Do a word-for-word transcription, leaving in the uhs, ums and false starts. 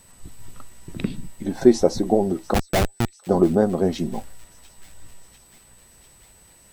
Il fait sa seconde campagne dans le même régiment.